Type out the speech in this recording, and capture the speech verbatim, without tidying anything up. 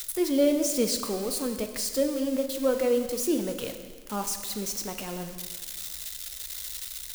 "Those learners' discourse on Dexter mean that you are going to see him again?" asked Missus McAllen.